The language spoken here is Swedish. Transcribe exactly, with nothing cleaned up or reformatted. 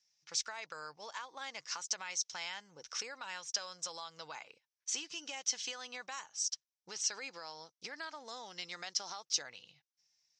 Prescriber will outline a customized plan with clear milestones along the way, so you can get to feeling your best. With Cerebral, you're not alone in your mental health journey.